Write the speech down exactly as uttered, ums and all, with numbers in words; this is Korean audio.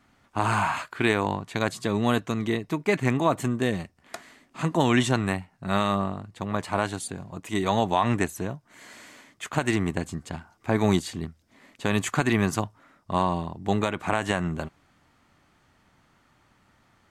아, 그래요. 제가 진짜 응원했던 게 또 꽤 된 것 같은데 한 건 올리셨네. 어, 정말 잘하셨어요. 어떻게 영업 왕 됐어요? 축하드립니다, 진짜. 팔공이칠 님. 저희는 축하드리면서 어, 뭔가를 바라지 않는다.